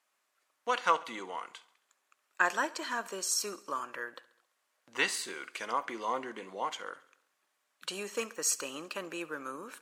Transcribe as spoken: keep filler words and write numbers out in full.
What help do you want? I'd like to have this suit laundered. This suit cannot be laundered in water. Do you think the stain can be removed?